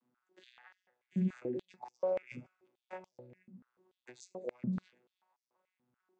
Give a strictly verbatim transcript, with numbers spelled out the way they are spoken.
Il fallait du courage.